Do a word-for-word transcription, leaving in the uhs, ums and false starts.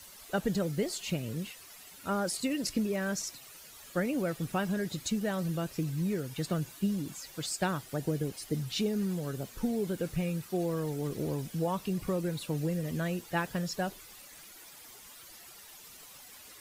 up until this change, uh, students can be asked for anywhere from five hundred to two thousand bucks a year just on fees for stuff, like whether it's the gym or the pool that they're paying for, or, or walking programs for women at night, that kind of stuff.